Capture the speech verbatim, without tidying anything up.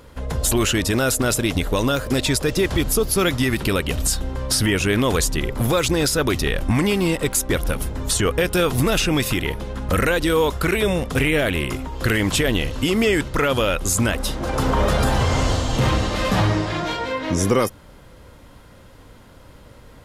Слушайте нас на средних волнах на частоте пятьсот сорок девять килогерц. Свежие новости, важные события, мнения экспертов. Все это в нашем эфире. Радио Крым Реалии. Крымчане имеют право знать. Здравствуйте.